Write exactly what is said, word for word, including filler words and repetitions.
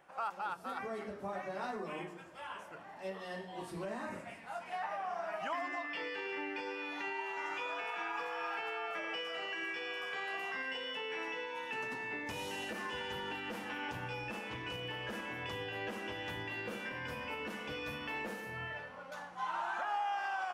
You write the part that I wrote, and then we'll see what happens. Okay. You're